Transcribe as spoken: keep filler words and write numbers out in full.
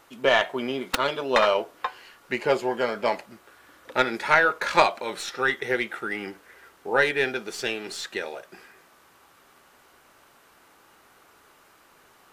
back, we need it kind of low because we're going to dump an entire cup of straight heavy cream right into the same skillet.